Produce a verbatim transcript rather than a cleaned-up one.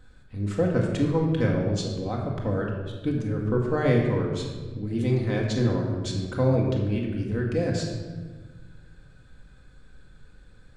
In front of two hotels a block apart stood their proprietors, waving hats and arms and calling to me to be their guest.